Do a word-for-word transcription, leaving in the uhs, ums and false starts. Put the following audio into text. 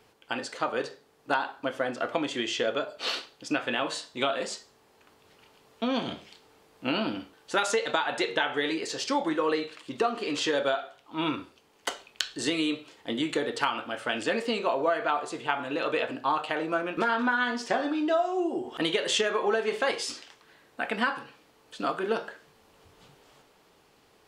and it's covered. That, my friends, I promise you is sherbet. It's nothing else. You got this? Mmm. Mmm. So that's it about a dip dab really. It's a strawberry lolly. You dunk it in sherbet. Mmm. Zingy, and you go to town at my friends. The only thing you got to worry about is if you're having a little bit of an R. Kelly moment. My mind's telling me no. And you get the sherbet all over your face. That can happen. It's not a good look.